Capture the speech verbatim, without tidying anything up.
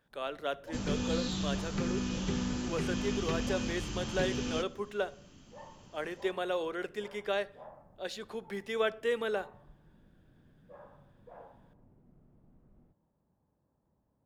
काल रात्री नकळत माझ्याकडून वसतिगृहाच्या मेसमधला एक नळ फुटला आणि ते मला ओरडतील की काय अशी खूप भीती वाटते मला.